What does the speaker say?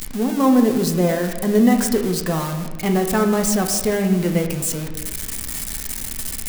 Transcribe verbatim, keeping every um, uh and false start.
One moment it was there, and the next it was gone, and I found myself staring into vacancy.